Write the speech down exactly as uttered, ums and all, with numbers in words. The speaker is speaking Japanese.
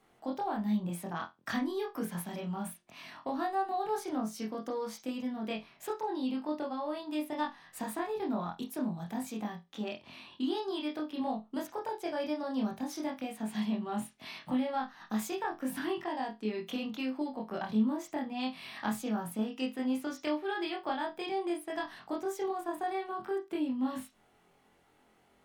ことはないんですが、蚊によく刺されます。お花の卸の仕事をしているので外にいることが多いんですが、刺されるのはいつも私だけ。家にいる時も息子たちがいるのに私だけ刺されます。これは足が臭いからっていう研究報告ありましたね。足は清潔に、そしてお風呂でよく洗っているんですが、今年も刺されまくっています。